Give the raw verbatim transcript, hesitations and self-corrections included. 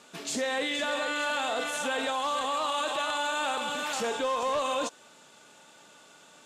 کی رود ز یادم چه دوش